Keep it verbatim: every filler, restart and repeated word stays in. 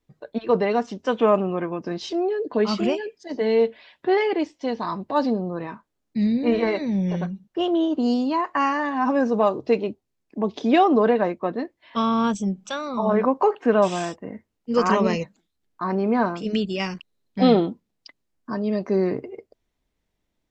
이거 내가 진짜 좋아하는 노래거든. 십 년, 거의 아, 그래? 십 년째 내 플레이리스트에서 안 빠지는 노래야. 이게 약간 음. 비밀이야 아 하면서 막 되게 막 귀여운 노래가 있거든. 아, 진짜? 어 이거 꼭 들어봐야 돼. 이거 아니 들어봐야겠다. 아니면 비밀이야. 응. 응 아니면 그